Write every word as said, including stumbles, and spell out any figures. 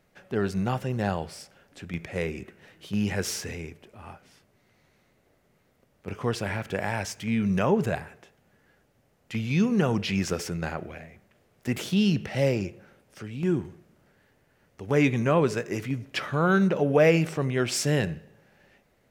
There is nothing else to be paid. He has saved us. But of course, I have to ask, do you know that? Do you know Jesus in that way? Did he pay for you? The way you can know is that if you've turned away from your sin,